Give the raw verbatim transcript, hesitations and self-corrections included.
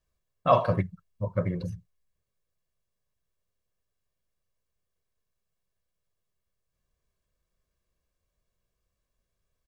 Ah, ho capito, ho capito.